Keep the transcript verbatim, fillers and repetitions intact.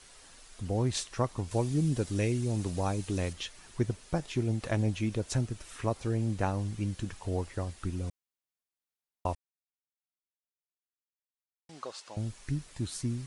The boy struck a volume that lay on the wide ledge with a petulant energy that sent it fluttering down into the courtyard below. Gaston peeped to see